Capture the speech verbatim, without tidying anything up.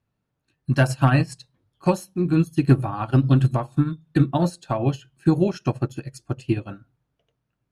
Das heißt, kostengünstige Waren und Waffen im Austausch für Rohstoffe zu exportieren.